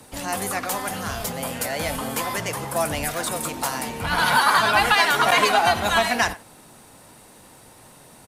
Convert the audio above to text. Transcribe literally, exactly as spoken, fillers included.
ค่ะพี่แจ๊คก็เข้ามาถามอะไรอย่างเงี้ยอย่างที่เขาไปเตะฟุตบอลอะไรเงี้ยก็ชวนพี่ไปไม่ไปหรอไม่ค่อยถนัด